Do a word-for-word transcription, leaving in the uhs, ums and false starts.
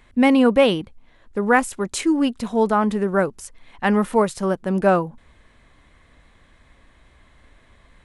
Many obeyed. The rest were too weak to hold on to the ropes and were forced to let them go.